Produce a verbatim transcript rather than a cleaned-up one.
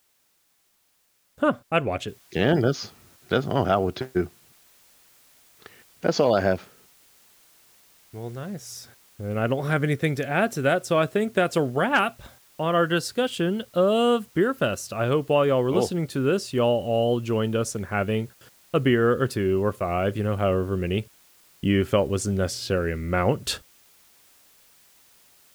Huh, I'd watch it. Yeah, that's that's oh, I would too. That's all I have. Well, nice. And I don't have anything to add to that, so I think that's a wrap on our discussion of Beerfest. I hope while y'all were oh. listening to this, y'all all joined us in having a beer or two or five, you know, however many you felt was the necessary amount.